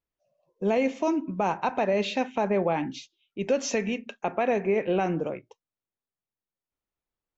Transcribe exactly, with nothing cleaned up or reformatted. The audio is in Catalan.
L'iPhone va aparèixer fa deu anys, i tot seguit aparegué l'Android.